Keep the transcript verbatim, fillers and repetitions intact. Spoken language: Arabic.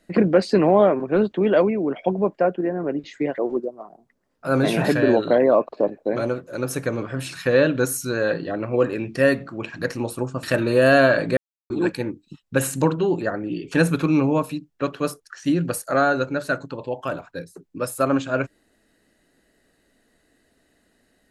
فكرة بس ان هو مسلسل طويل قوي، والحقبة بتاعته دي انا ماليش فيها قوي ده مع. انا ماليش في يعني احب الخيال. الواقعية اكتر، ما فاهم. انا انا نفسي كمان ما بحبش الخيال، بس آه، يعني هو الانتاج والحاجات المصروفه مخلياه جامد. لكن بس برضو يعني في ناس بتقول ان هو في بلوت تويست كتير، بس انا ذات نفسي انا كنت بتوقع الاحداث، بس انا مش عارف.